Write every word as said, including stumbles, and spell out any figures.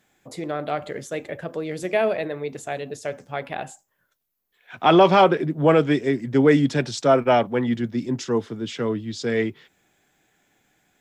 two non-doctors like a couple years ago. And then we decided to start the podcast. I love how the, one of the, the way you tend to start it out when you do the intro for the show, you say,